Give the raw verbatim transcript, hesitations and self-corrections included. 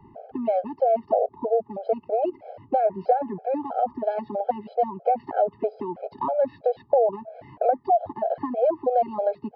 Nee, niet heeft opgeroepen, maar zeker weet, naar de Zuiderburen af te reizen, nog even snel een kerstoutfitje of iets anders te scoren. Maar toch uh, gaan heel veel Nederlanders die